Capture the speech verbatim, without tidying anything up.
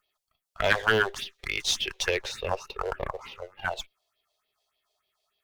I heard speech-to-text software also has